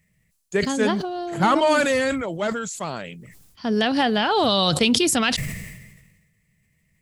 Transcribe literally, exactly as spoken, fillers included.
Dixon, hello. Come on in. The weather's fine. Hello, hello. Thank you so much.